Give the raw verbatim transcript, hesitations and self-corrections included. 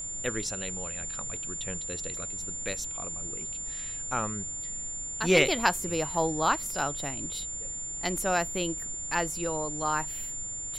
every Sunday morning. I can't wait to return to those days. Like, it's the best part of my week. Um, I yeah. think it has to be a whole lifestyle change. And so I think as your life